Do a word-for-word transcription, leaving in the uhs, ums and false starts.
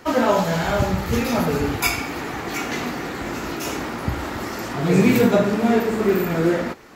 வீட்டில் பத்திரமா இருக்க சொல்லியிருக்காங்க.